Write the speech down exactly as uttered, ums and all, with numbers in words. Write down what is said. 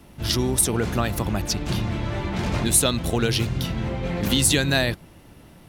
Jour sur le plan informatique. Nous sommes prologiques, visionnaires.